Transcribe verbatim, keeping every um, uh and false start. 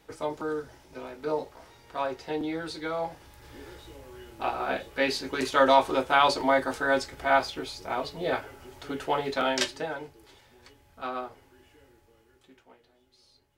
Thumper that I built probably ten years ago. Uh, I basically started off with a thousand microfarads capacitors, thousand, yeah, two twenty times ten. Uh,